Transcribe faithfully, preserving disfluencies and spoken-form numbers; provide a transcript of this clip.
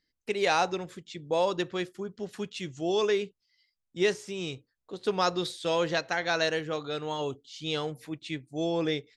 criado no futebol, depois fui pro futevôlei e assim, acostumado ao sol, já tá a galera jogando uma altinha, um futevôlei,